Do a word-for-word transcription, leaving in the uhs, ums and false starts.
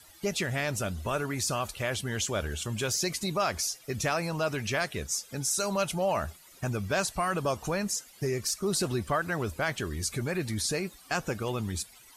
Get your hands on buttery soft cashmere sweaters from just sixty bucks, Italian leather jackets, and so much more. And the best part about Quince, they exclusively partner with factories committed to safe, ethical, and responsible